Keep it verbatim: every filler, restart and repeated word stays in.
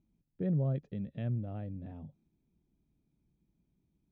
Ben White in M nine now.